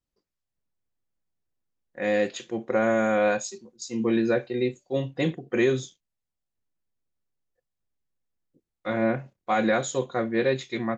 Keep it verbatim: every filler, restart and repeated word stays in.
É tipo para simbolizar que ele ficou um tempo preso. É, palhaço ou caveira é de quem